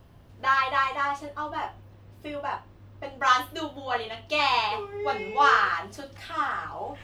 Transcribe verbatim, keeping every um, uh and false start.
ได้ได้ได้ฉันเอาแบบฟิลแบบเป็นบรันช์ดูบัวเลยนะแกหวานหวานชุดขาว